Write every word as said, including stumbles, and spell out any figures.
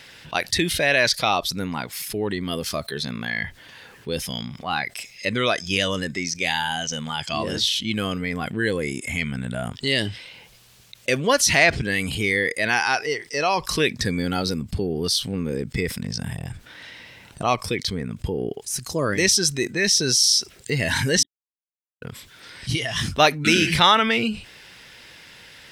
like two fat ass cops and then like forty motherfuckers in there with them, like, and they're like yelling at these guys and like all yeah. this, you know what I mean, like really hamming it up. Yeah. And what's happening here, and I, I it, it all clicked to me when I was in the pool. This is one of the epiphanies I had. It all clicked to me in the pool. It's the chlorine. This is the this is yeah this. Yeah, like the economy